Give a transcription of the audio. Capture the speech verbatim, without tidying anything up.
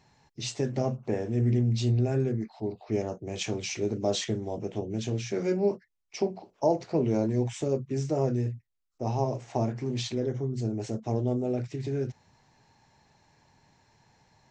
İşte Dabbe, ne bileyim cinlerle bir korku yaratmaya çalışıyor ya da başka bir muhabbet olmaya çalışıyor ve bu çok alt kalıyor yani. Yoksa biz de hani daha farklı bir şeyler yapabiliriz. Hani mesela Paranormal Aktivite'de